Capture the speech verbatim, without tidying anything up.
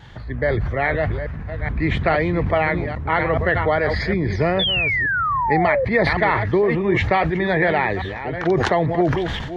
Cibele Fraga, que está indo para a agropecuária Cinzã, em Matias Cardoso, no estado de Minas Gerais. O ponto está um pouco